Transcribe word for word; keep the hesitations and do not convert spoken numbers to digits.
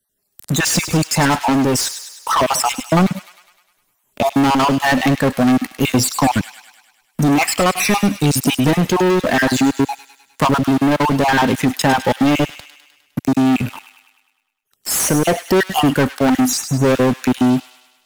just simply tap on this cross icon, and now that anchor point is gone. The next option is the Vent tool. As you probably know that if you tap on it, the selected anchor points will be